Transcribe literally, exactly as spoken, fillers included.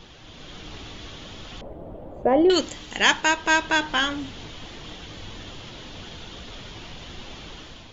Салют! Ра-па-па-па-пам!